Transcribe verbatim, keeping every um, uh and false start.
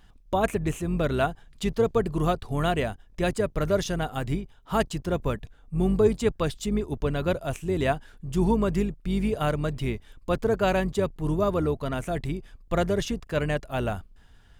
पाच डिसेंबरला चित्रपटगृहात होणाऱ्या त्याच्या प्रदर्शनाआधी हा चित्रपट मुंबईचे पश्चिमी उपनगर असलेल्या जुहूमधील पीव्हीआरमध्ये पत्रकारांच्या पूर्वावलोकनासाठी प्रदर्शित करण्यात आला.